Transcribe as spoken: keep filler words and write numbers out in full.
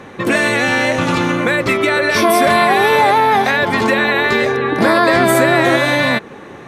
Play, make the girl them say every day.